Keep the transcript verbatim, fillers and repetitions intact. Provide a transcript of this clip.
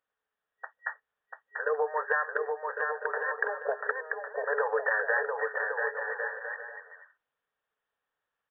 Lobo Mozambique, Lobo Mozambique, Lobo Tanzania, Lobo Tanzania.